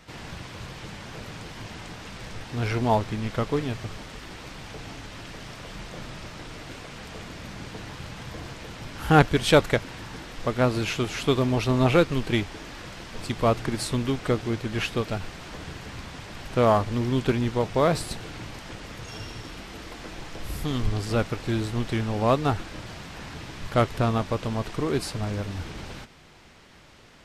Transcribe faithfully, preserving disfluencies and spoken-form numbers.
Нажималки никакой нету. А, перчатка показывает, что что-то можно нажать внутри. Типа открыть сундук какой-то или что-то. Так, ну внутрь не попасть. Хм, заперто изнутри, ну ладно. Как-то она потом откроется, наверное.